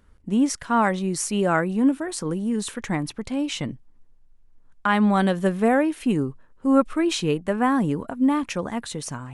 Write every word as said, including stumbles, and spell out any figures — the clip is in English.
These cars you see are universally used for transportation. I'm one of the very few who appreciate the value of natural exercise.